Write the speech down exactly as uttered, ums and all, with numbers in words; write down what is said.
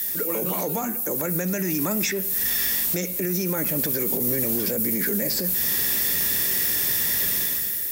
On va, on, va, on va même le dimanche, mais le dimanche, entre les communes, vous avez une jeunesse.